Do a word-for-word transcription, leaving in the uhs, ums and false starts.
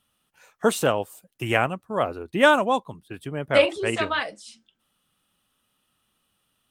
herself, Deanna Purrazzo. Deanna, welcome to the Two Man Power. Thank you so much.